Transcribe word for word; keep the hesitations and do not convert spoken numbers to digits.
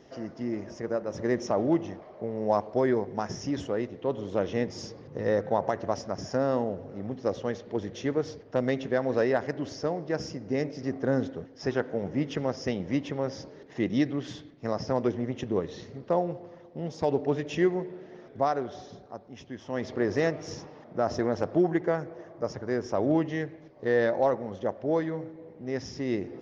de Secretaria da Secretaria de Saúde, com o apoio maciço aí de todos os agentes, é, com a parte de vacinação e muitas ações positivas. Também tivemos aí a redução de acidentes de trânsito, seja com vítimas, sem vítimas, feridos, em relação a dois mil e vinte e dois. Então, um saldo positivo, várias instituições presentes, da Segurança Pública, da Secretaria de Saúde, é, órgãos de apoio, nesse